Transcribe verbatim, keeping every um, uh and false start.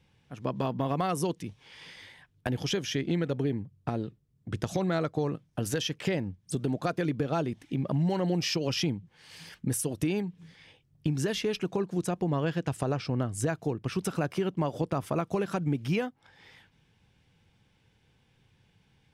אז ברמה הזאת, אני חושב שאם מדברים על ביטחון מעל הכל, על זה שכן, זו דמוקרטיה ליברלית, עם המון המון שורשים מסורתיים, עם זה שיש לכל קבוצה פה מערכת הפעלה שונה, זה הכל, פשוט צריך להכיר את מערכות ההפעלה, כל אחד מגיע,